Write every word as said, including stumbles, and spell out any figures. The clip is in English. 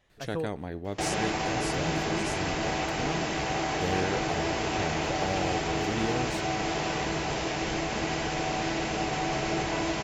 Check out my website, s l facing dot com. There I have all the videos